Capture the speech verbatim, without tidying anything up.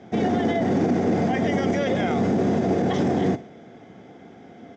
I think I'm good now.